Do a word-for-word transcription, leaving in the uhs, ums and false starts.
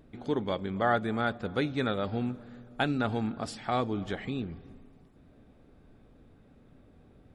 قربى من بعد ما تبين لهم أنهم أصحاب الجحيم.